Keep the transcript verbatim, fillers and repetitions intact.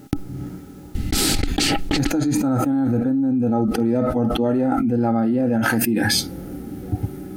Estas instalaciones dependen de la Autoridad Portuaria de la Bahía de Algeciras.